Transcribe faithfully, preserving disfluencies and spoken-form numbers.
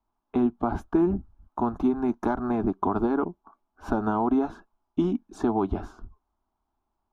El pastel contiene carne de cordero, zanahorias y cebollas.